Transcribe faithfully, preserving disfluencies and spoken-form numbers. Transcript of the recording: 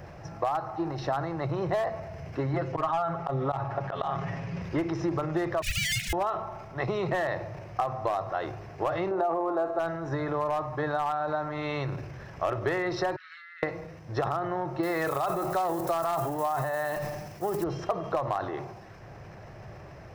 इस बात की निशानी नहीं है कि ये कुरान अल्लाह का कलाम है, ये किसी बंदे का हुआ नहीं है। अब बात आई व इन्नहु लतंजीलु रब्बिल आलमीन, और बेशक जहानों के रब का उतारा हुआ है, वो जो सबका मालिक